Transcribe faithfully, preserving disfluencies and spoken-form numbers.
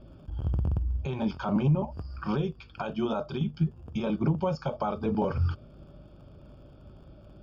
En el camino, Rick ayuda a Trip y al grupo a escapar de Borg.